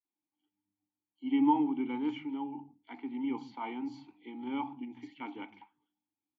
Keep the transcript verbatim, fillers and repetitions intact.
Il est membre de la National Academy of Sciences et meurt d'une crise cardiaque.